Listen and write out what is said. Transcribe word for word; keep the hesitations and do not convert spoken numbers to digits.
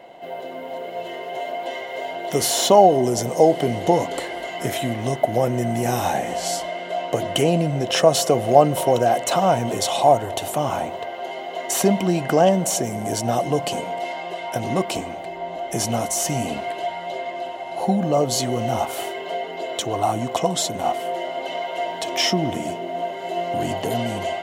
The soul is an open book if you look one in the eyes, but gaining the trust of one for that time is harder to find. Simply glancing is not looking, and looking is not seeing. Who loves you enough to allow you close enough to truly read their meaning?